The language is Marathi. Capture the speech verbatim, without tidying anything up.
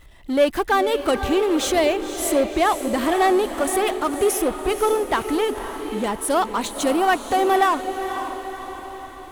लेखकाने कठीण विषय सोप्या उदाहरणांनी कसे अगदी सोपे करून टाकलेत याचं आश्चर्य वाटतंय मला.